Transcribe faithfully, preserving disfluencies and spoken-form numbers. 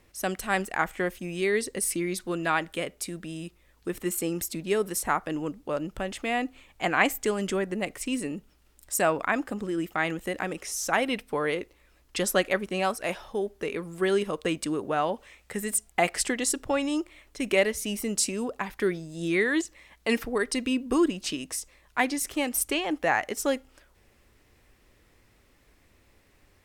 Sometimes after a few years, a series will not get to be with the same studio. This happened with One Punch Man, and I still enjoyed the next season. So I'm completely fine with it. I'm excited for it. Just like everything else, I hope they, I really hope they do it well, because it's extra disappointing to get a season two after years and for it to be booty cheeks. I just can't stand that. It's like,